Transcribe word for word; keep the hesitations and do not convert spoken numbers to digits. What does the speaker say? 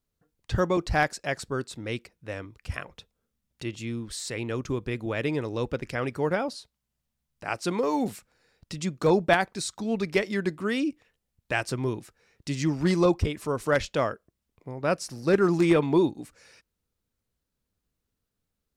TurboTax experts make them count. Did you say no to a big wedding and elope at the county courthouse? That's a move. Did you go back to school to get your degree? That's a move. Did you relocate for a fresh start? Well, that's literally a move.